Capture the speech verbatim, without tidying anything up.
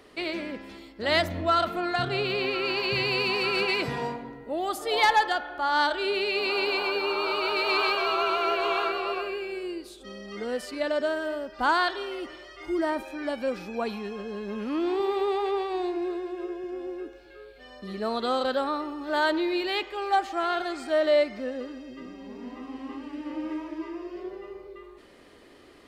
l'espoir fleurit au ciel de Paris. Sous le ciel de Paris coule un fleuve joyeux. Il endort dans la nuit les clochards et les gueux.